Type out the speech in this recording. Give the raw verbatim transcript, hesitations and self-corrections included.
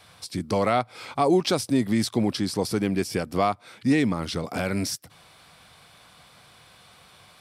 Dora a účastník výskumu číslo sedemdesiatdva, jej manžel Ernst.